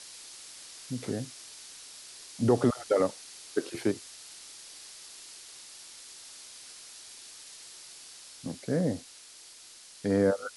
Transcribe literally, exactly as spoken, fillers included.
Ok. Donc l'Inde, alors, t'as kiffé. Ok. Et euh,